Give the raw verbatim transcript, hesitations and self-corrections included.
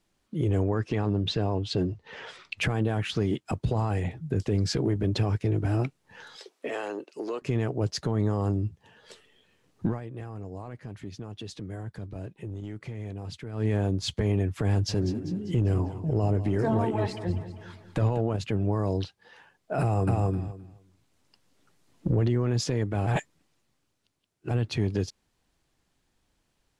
you know, working on themselves and trying to actually apply the things that we've been talking about, and looking at what's going on right now in a lot of countries, not just America, but in the U K and Australia and Spain and France and, you know, a lot of Europe, the whole Western world. Um, um, what do you want to say about attitude that's